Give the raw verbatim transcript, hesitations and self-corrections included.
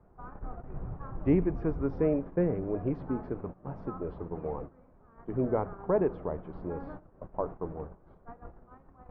David says the same thing when he speaks of the blessedness of the one to whom God credits righteousness apart from works.